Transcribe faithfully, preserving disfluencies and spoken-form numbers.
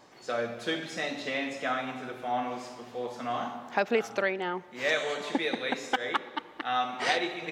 So two percent chance going into the finals before tonight. Hopefully it's um, three now. Yeah, well, it should be at least three. Um, how do you think